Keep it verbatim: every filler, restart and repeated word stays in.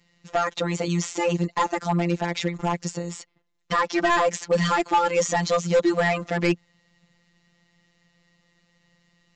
Factories that use safe and ethical manufacturing practices. Pack your bags with high-quality essentials you'll be wearing for big